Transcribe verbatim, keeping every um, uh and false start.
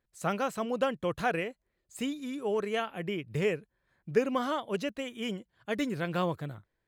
ᱥᱟᱸᱜᱟ ᱥᱟᱹᱢᱩᱫᱟᱱ ᱴᱚᱴᱷᱟ ᱨᱮ ᱥᱤ E O ᱨᱮᱭᱟᱜ ᱟᱹᱰᱤ ᱰᱷᱮᱨ ᱫᱟᱨᱢᱟᱦᱟ ᱚᱡᱮᱛᱮ ᱤᱧ ᱟᱹᱰᱤᱧ ᱨᱟᱸᱜᱟᱣ ᱟᱠᱟᱱᱟ ᱾